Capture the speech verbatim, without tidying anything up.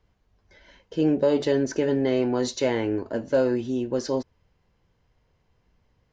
King Bojan's given name was Jang, though he was also